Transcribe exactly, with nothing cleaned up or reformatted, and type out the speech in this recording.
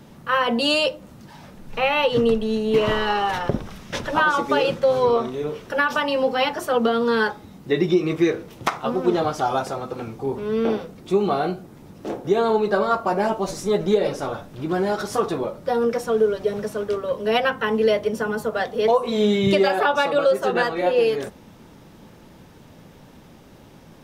Adi, eh ini dia. Kenapa sih, itu? Kenapa nih mukanya kesel banget? Jadi gini Fir, aku hmm. punya masalah sama temenku. Hmm. Cuman dia nggak mau minta maaf, padahal posisinya dia yang salah. Gimana kesel coba? Jangan kesel dulu, jangan kesel dulu. Nggak enak kan diliatin sama Sobat Hits. Oh iya. Kita sapa dulu Sobat Hits.